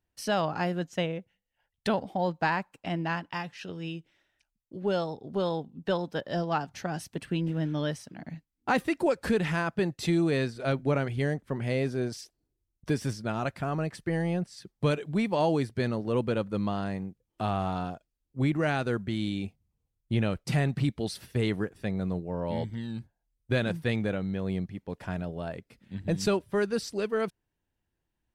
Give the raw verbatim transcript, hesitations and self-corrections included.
So I would say don't hold back, and that actually will will build a, a lot of trust between you and the listener. I think what could happen too is uh, what I'm hearing from Hayes is this is not a common experience, but we've always been a little bit of the mind uh, we'd rather be, you know, ten people's favorite thing in the world mm-hmm. than a thing that a million people kind of like. Mm-hmm. And so for the sliver of